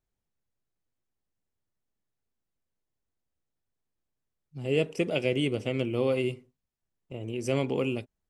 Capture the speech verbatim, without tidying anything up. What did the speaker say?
ما هي بتبقى غريبة، فاهم اللي هو ايه؟ يعني زي ما بقول لك،